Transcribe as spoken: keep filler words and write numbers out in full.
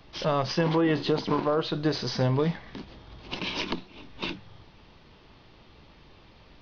uh, assembly is just the reverse of disassembly.